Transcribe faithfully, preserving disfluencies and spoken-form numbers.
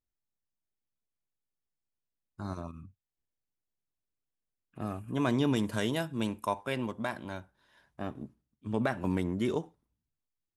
Ờ, ờ. Nhưng mà như mình thấy nhá, mình có quen một bạn là à, một bạn của mình đi Úc